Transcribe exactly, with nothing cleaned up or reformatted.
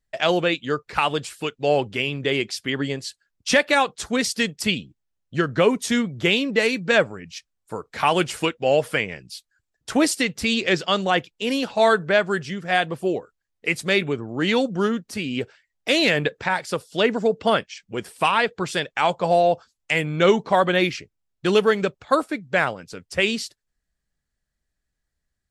elevate your college football game day experience, check out Twisted Tea, your go-to game day beverage for college football fans. Twisted Tea is unlike any hard beverage you've had before. It's made with real brewed tea and packs a flavorful punch with five percent alcohol and no carbonation, delivering the perfect balance of taste